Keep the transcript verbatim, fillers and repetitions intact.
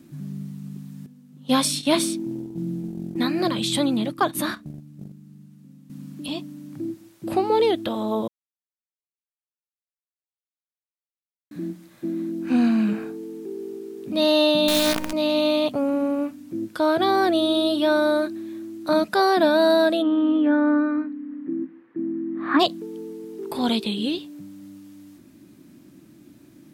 よしよし。なんなら一緒に寝るからさ。え？子守歌？うーん。ねーねーん、からりや、あからりや。はい。これでいい？